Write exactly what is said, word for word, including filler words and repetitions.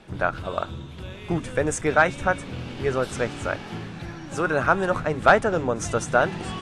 Dach, aber gut, wenn es gereicht hat, mir soll es recht sein. So, dann haben wir noch einen weiteren Monster-Stunt.